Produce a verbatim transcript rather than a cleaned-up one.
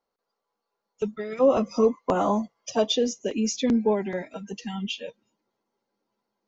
The borough of Hopewell touches the eastern border of the township.